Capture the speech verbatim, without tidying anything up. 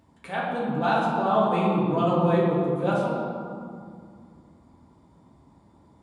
Captain Blastow mean to run away with the vessel?